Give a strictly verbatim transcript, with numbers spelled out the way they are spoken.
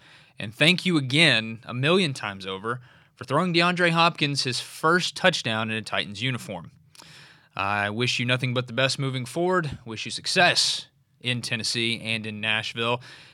And thank you again, a million times over, for throwing DeAndre Hopkins his first touchdown in a Titans uniform. I wish you nothing but the best moving forward. Wish you success in Tennessee and in Nashville.